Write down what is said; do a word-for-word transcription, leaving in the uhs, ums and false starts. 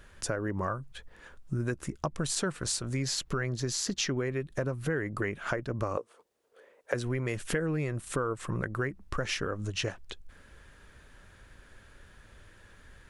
I remarked that the upper surface of these springs is situated at a very great height above, as we may fairly infer from the great pressure of the jet.